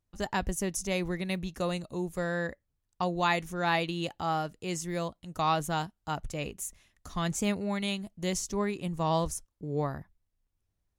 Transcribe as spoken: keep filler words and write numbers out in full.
the episode today, we're going to be going over a wide variety of Israel and Gaza updates. Content warning, this story involves war.